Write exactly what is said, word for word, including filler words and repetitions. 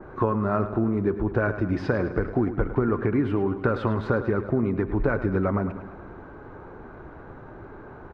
con alcuni deputati di S E L, per cui per quello che risulta sono stati alcuni deputati della maggioranza